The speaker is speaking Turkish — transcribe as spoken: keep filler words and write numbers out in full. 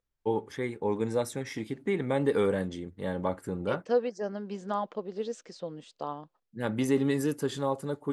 o şey organizasyon şirketi değilim. Ben de öğrenciyim yani E baktığında. tabii canım, biz ne yapabiliriz ki sonuçta? Yani biz elimizi taşın altına